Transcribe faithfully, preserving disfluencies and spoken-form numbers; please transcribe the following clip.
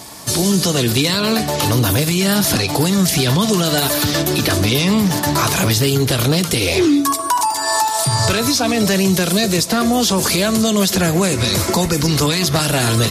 Punto del dial, en onda media, frecuencia modulada y también a través de internet. Precisamente en internet estamos hojeando nuestra web, cope punto es barra